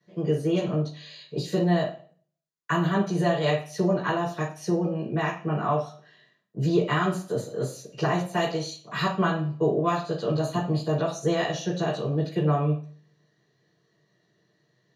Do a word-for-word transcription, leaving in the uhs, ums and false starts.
gesehen. Und ich finde, anhand dieser Reaktion aller Fraktionen merkt man auch, wie ernst es ist. Gleichzeitig hat man beobachtet, und das hat mich dann doch sehr erschüttert und mitgenommen,